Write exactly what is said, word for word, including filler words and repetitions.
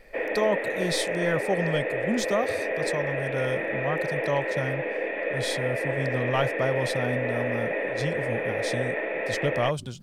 Talk is weer volgende week woensdag. Dat zal dan weer de marketing talk zijn. Dus uh, voor wie er live bij wil zijn, dan uh, zie of ja, zie. Het is Clubhouse, dus